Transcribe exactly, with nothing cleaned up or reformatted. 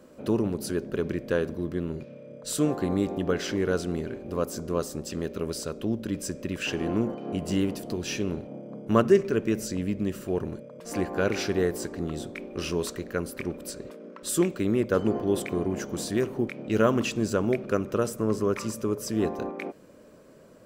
которому цвет приобретает глубину. Сумка имеет небольшие размеры – двадцать два сантиметра в высоту, тридцать три в ширину и девять в толщину. Модель трапециевидной формы, слегка расширяется к низу, жесткой конструкции. Сумка имеет одну плоскую ручку сверху и рамочный замок контрастного золотистого цвета.